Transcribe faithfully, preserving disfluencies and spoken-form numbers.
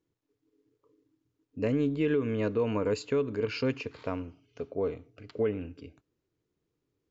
да неделю у меня дома растет горшочек там такой прикольненький